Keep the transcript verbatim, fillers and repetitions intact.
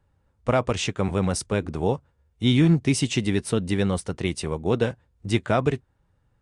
прапорщиком в эм эс пэ ка дэ вэ, июнь тысяча девятьсот девяносто третьего года, декабрь